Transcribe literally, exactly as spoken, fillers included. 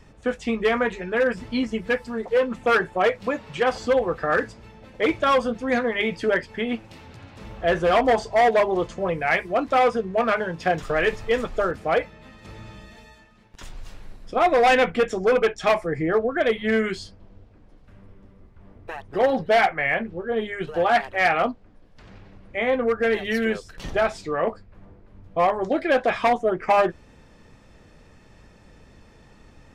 fifteen damage, and there's easy victory in third fight with just silver cards. eight thousand three hundred eighty-two X P as they almost all level to twenty-nine. one thousand one hundred ten credits in the third fight. So now the lineup gets a little bit tougher here. We're going to use Batman. Gold Batman. We're going to use Black, Black Adam. And we're going to use Deathstroke. However, looking at the health of the card,